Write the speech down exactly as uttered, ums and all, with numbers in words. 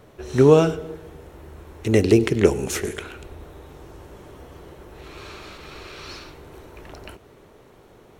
nur in den linken Lungenflügel.